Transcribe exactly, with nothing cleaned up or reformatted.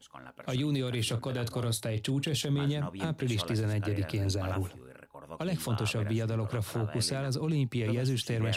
A junior és a kadett korosztály csúcseseménye április tizenegyedikén zárul. A legfontosabb viadalokra fókuszál az olimpiai ezüstérmes